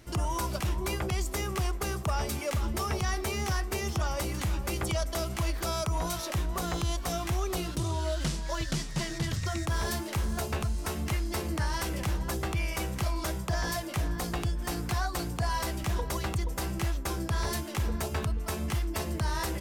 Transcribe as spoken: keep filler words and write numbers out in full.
Друга, не вместе мы бываем, но я не обижаюсь, ведь я такой хороший, поэтому не брошу. Ой, где-то между нами, временами, потеет холодами, холодами. Ой, где-то между нами, временами,